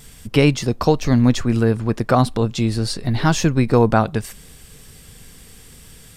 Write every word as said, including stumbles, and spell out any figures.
gauge the culture in which we live with the gospel of Jesus, and how should we go about defending